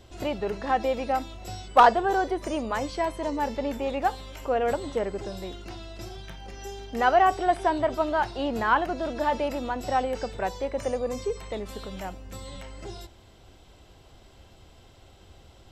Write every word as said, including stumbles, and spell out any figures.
శ్రీ దుర్గాదేవిగా, పదవ రోజు శ్రీ మహిషాసురమర్దిని దేవిగా కొలవడం జరుగుతుంది. నవరాత్రుల సందర్భంగా ఈ నాలుగు దుర్గాదేవి మంత్రాల యొక్క ప్రత్యేకతల గురించి తెలుసుకుందాం.